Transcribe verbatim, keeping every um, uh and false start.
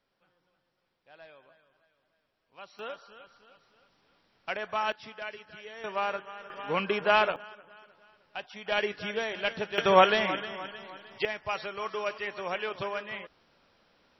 क्या लायो बस अड़े बा अच्छी दाढ़ी थी है वार घोंडीदार अच्छी दाढ़ी थी वे लठ ते तो हले जै पासे लोडो अचे तो हलियो तो वने